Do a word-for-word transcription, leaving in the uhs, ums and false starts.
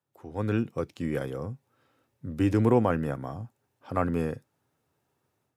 구원을 얻기 위하여 믿음으로 말미암아 하나님의